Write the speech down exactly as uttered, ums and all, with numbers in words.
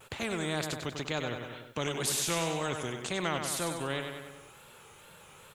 pain in the ass to put together, but it was so worth it. It came out so great.